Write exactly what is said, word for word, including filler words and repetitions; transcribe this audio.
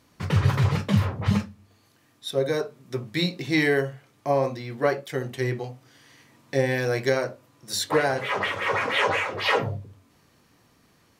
So I got the beat here on the right turntable, and I got the scratch